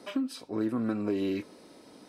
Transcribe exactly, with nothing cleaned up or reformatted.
Leave them in the